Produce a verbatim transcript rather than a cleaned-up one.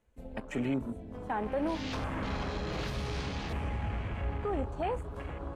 Actually Shantanu तू इथेच?